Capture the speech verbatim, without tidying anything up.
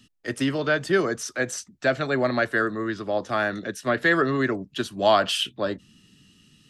It's Evil Dead two. It's it's definitely one of my favorite movies of all time. It's my favorite movie to just watch. Like,